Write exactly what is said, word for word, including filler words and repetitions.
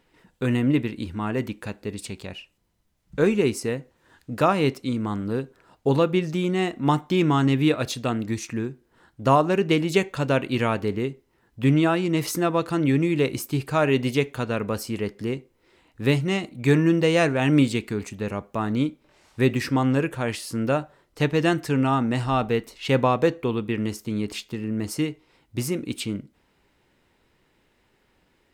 önemli bir ihmale dikkatleri çeker. Öyleyse gayet imanlı, olabildiğine maddi manevi açıdan güçlü, dağları delecek kadar iradeli, dünyayı nefsine bakan yönüyle istihkar edecek kadar basiretli, vehne gönlünde yer vermeyecek ölçüde Rabbani ve düşmanları karşısında tepeden tırnağa mehabet, şebabet dolu bir neslin yetiştirilmesi bizim için